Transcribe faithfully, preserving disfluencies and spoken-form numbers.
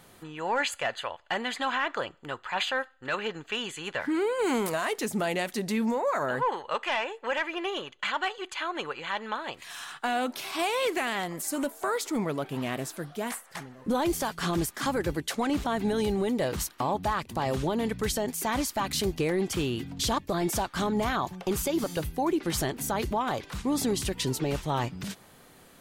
Your schedule. And there's no haggling, no pressure, no hidden fees either. Hmm, I just might have to do more. Oh, okay. Whatever you need. How about you tell me what you had in mind? Okay, then. So the first room we're looking at is for guests coming over. Blinds dot com has covered over twenty-five million windows, all backed by a one hundred percent satisfaction guarantee. Shop Blinds dot com now and save up to forty percent site-wide. Rules and restrictions may apply.